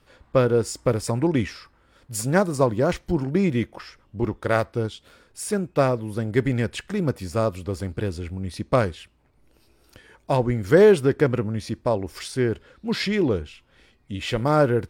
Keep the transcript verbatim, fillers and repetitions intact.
para a separação do lixo, desenhadas, aliás, por líricos burocratas sentados em gabinetes climatizados das empresas municipais. Ao invés da Câmara Municipal oferecer mochilas e chamar